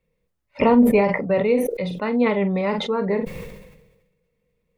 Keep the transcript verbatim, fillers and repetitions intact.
Frantziak, berriz, Espainiaren mehatxua gertu